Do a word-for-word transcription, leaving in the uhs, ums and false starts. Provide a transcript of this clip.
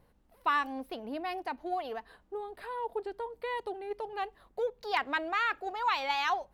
ฟังสิ่งที่แม่งจะพูดอีกแบบนวงข้าวคุณจะต้องแก้ตรงนี้ตรงนั้นกูเกลียดมันมากกูไม่ไหวแล้ว